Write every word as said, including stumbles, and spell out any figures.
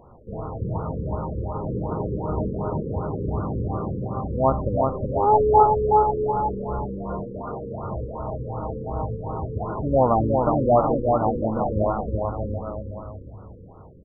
What? What? More on what on what on what on what on what on what.